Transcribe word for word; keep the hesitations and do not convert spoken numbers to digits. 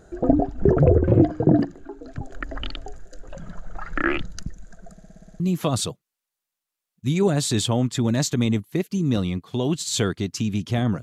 Knee fossil. The U S is home to an estimated fifty million closed-circuit T V cameras.